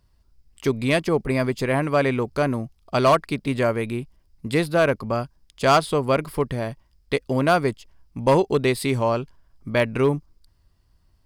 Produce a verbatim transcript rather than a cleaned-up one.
ਝੁੱਗੀਆਂ ਝੋਂਪੜੀਆਂ ਵਿੱਚ ਰਹਿਣ ਵਾਲੇ ਲੋਕਾਂ ਨੂੰ ਅਲਾਟ ਕੀਤੀ ਜਾਵੇਗੀ, ਜਿਸ ਦਾ ਰਕਬਾ ਚਾਰ ਸੌ ਵਰਗ ਫੁੱਟ ਹੈ ਤੇ ਉਨ੍ਹਾਂ ਵਿੱਚ ਬਹੁ ਉਦੇਸੀ ਹਾਲ, ਬੈੱਡਰੂਮ